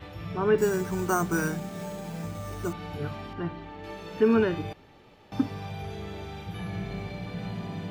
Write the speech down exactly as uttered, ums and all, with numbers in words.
마음에 드는 정답을 넣었어요. 네, 질문해주세요.